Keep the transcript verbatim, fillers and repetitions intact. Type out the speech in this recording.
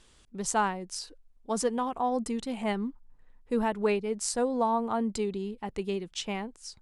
Besides, was it not all due to him, who had waited so long on duty at the gate of chance?